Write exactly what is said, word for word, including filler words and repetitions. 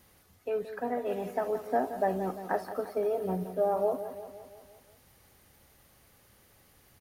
Euskararen ezagutza baino askoz ere mantsoago